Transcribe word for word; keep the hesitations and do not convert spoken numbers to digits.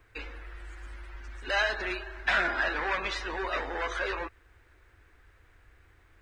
لا أدري هل هو مثله أو هو خير